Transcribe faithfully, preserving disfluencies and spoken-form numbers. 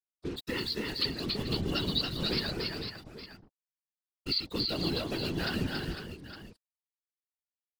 Y si contamos la mañana,